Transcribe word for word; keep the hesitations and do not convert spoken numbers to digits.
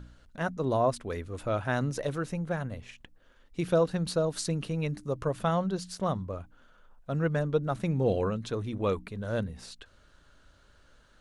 At the last wave of her hands everything vanished. He felt himself sinking into the profoundest slumber, and remembered nothing more until he woke in earnest.